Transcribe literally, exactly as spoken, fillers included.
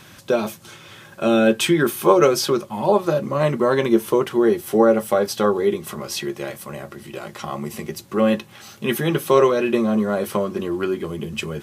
stuff uh, to your photos. So with all of that in mind, we are going to give Photo a four out of five star rating from us here at the iPhone App Review dot com. We think it's brilliant, and if you're into photo editing on your iPhone, then you're really going to enjoy